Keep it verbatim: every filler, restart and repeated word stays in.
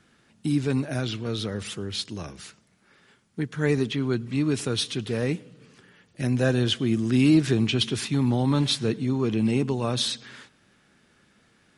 even as was our first love. We pray that you would be with us today, and that as we leave in just a few moments, that you would enable us